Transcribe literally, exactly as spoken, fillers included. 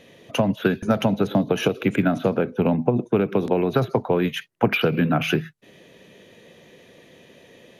Znaczący, znaczące są to środki finansowe, którą, które pozwolą zaspokoić potrzeby naszych